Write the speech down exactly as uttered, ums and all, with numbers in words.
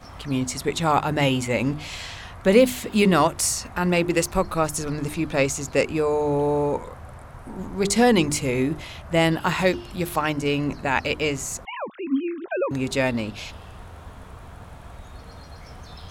communities, which are amazing. But if you're not, and maybe this podcast is one of the few places that you're returning to, then I hope you're finding that it is your journey.